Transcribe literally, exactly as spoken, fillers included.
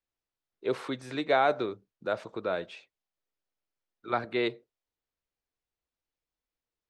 Eu fui desligado da faculdade. Larguei.